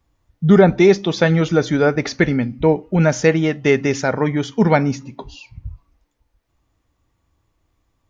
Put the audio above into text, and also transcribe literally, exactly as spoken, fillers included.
Durante estos años la ciudad experimentó una serie de desarrollos urbanísticos.